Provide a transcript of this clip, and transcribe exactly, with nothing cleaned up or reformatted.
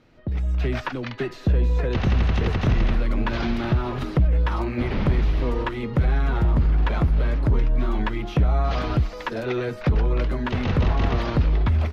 Chase no bitch, chase, tell the truth, chase cheese like I'm that mouse. I don't need a bitch for a rebound. Bounce back quick, now I'm recharged. Said let's go like I'm reborn.